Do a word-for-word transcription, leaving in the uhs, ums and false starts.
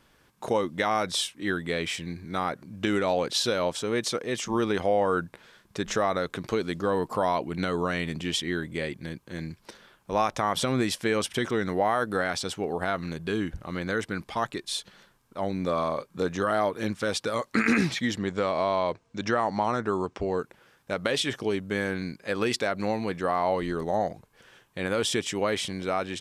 quote, God's irrigation, not do it all itself. So it's it's really hard to try to completely grow a crop with no rain and just irrigating it. And a lot of times, some of these fields, particularly in the wiregrass, that's what we're having to do. I mean, there's been pockets on the the drought infest, uh, excuse me, the uh, the drought monitor report that basically been at least abnormally dry all year long. And in those situations, I just